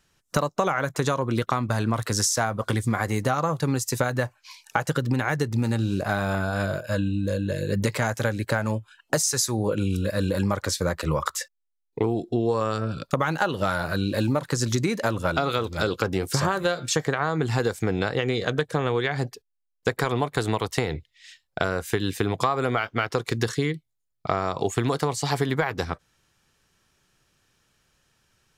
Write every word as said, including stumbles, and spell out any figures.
ترى اطلع على التجارب اللي قام بها المركز السابق اللي في معهد إدارة، وتم الاستفادة أعتقد من عدد من الدكاترة اللي كانوا أسسوا المركز في ذاك الوقت. وطبعا ألغى المركز الجديد، ألغى ألغى القديم. فهذا بشكل عام الهدف منه. يعني أتذكر أن ولي عهد ذكر المركز مرتين في في المقابلة مع مع ترك الدخيل، وفي المؤتمر الصحفي اللي بعدها.